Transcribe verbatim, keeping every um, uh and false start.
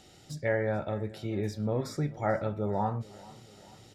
This area of the key is mostly part of the long